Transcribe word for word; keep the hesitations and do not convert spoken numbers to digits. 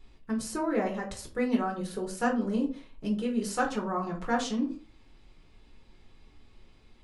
I'm sorry I had to spring it on you so suddenly and give you such a wrong impression.